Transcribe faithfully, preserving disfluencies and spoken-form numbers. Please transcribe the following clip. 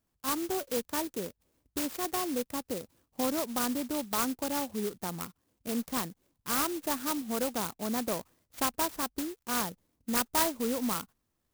ᱟᱢ ᱫᱚ ᱮᱠᱟᱞᱜᱮ ᱯᱮᱥᱟᱫᱟᱨ ᱞᱮᱠᱟᱛᱮ ᱦᱚᱨᱚᱜ ᱵᱟᱸᱫᱮ ᱫᱚ ᱵᱟᱝ ᱠᱚᱨᱟᱣ ᱦᱩᱭᱩᱜ ᱛᱟᱢᱟ, ᱮᱱᱠᱷᱟᱱ ᱟᱢ ᱡᱟᱦᱟᱸᱢ ᱦᱚᱨᱚᱜᱟ ᱚᱱᱟ ᱫᱚ ᱥᱟᱯᱷᱟ ᱥᱟᱯᱷᱤ ᱟᱨ ᱱᱟᱯᱟᱭ ᱦᱳᱭᱳᱜ ᱢᱟ ᱾